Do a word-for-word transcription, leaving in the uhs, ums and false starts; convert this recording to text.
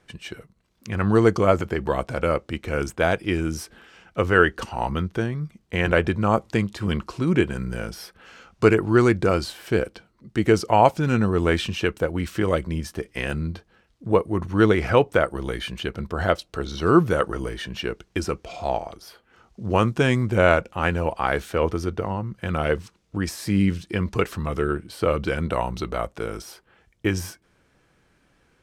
relationship. And I'm really glad that they brought that up, because that is a very common thing. And I did not think to include it in this, but it really does fit, because often in a relationship that we feel like needs to end, what would really help that relationship and perhaps preserve that relationship is a pause. One thing that I know I've felt as a Dom, and I've received input from other subs and Doms about this, is